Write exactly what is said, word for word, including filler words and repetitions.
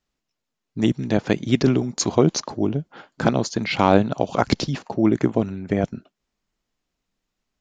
Neben der Veredelung zu Holzkohle kann aus den Schalen auch Aktivkohle gewonnen werden.